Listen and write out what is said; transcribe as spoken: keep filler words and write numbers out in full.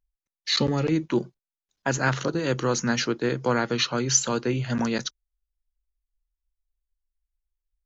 شمارهی دو، از افراد ابراز نشده با روشهای سادهای حمایت کنید.